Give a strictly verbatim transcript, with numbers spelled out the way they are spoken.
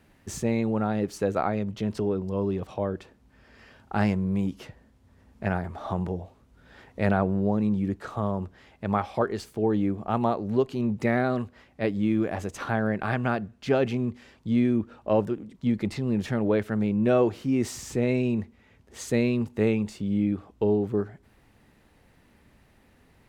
The saying when I have says, I am gentle and lowly of heart, I am meek and I am humble. And I'm wanting you to come, and my heart is for you. I'm not looking down at you as a tyrant. I'm not judging you of the, you continuing to turn away from me. No, he is saying the same thing to you over